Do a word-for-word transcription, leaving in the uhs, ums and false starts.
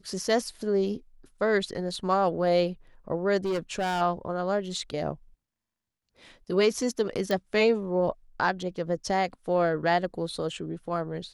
successfully first in a small way or worthy of trial on a larger scale. The wage system is a favorable object of attack for radical social reformers.